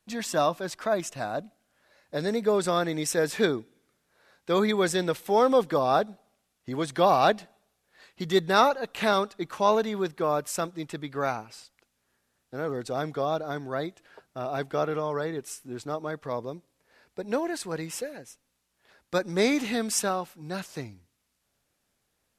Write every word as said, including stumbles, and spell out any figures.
yourself as Christ had. And then he goes on and he says, who? Though he was in the form of God, he was God, he did not account equality with God something to be grasped. In other words, I'm God, I'm right, uh, I've got it all right, it's there's not my problem. But notice what he says. But made himself nothing.